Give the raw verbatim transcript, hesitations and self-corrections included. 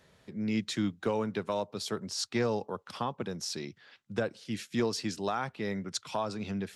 need to go and develop a certain skill or competency that he feels he's lacking that's causing him to